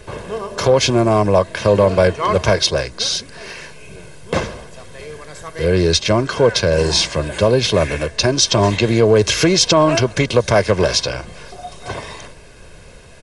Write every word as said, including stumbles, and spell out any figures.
caught in an arm lock, held on by Lepac's legs. There he is, John Cortez from Dulwich, London, at ten stone, giving away three stone to Pete Lepac of Leicester.